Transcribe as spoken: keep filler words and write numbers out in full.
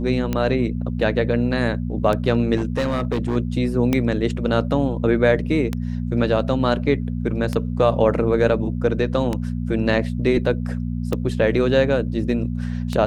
गई हमारी। अब क्या क्या करना है वो बाकी हम मिलते हैं वहाँ पे, जो चीज़ होंगी मैं लिस्ट बनाता हूँ अभी बैठ के। फिर मैं जाता हूँ मार्केट, फिर मैं सबका ऑर्डर वगैरह बुक कर देता हूँ। फिर नेक्स्ट डे तक सब कुछ रेडी हो जाएगा जिस दिन शादी